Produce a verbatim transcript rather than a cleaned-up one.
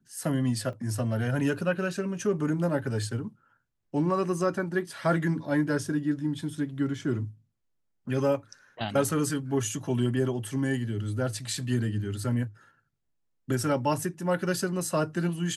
samimi insa- insanlar. Yani hani yakın arkadaşlarımın çoğu bölümden arkadaşlarım. Onlarla da zaten direkt her gün aynı derslere girdiğim için sürekli görüşüyorum. Ya da Yani ders arası bir boşluk oluyor. Bir yere oturmaya gidiyoruz. Ders çıkışı bir yere gidiyoruz. Hani mesela bahsettiğim arkadaşlarımla saatlerimiz